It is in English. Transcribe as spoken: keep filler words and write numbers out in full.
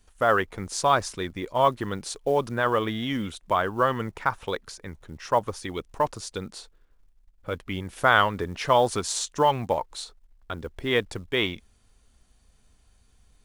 very concisely the arguments ordinarily used by Roman Catholics in controversy with Protestants, had been found in Charles's strongbox, and appeared to be